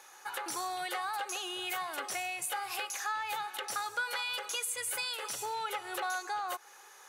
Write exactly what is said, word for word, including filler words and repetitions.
बोला मेरा पैसा है खाया, अब मैं किससे फूल मांगा।